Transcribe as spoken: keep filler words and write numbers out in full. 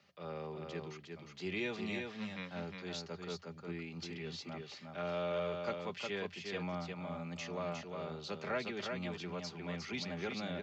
э, у дедушки в деревне, э, то есть такое как бы интересно. Э, как вообще эта тема начала затрагивать меня, вливаться в мою жизнь, наверное,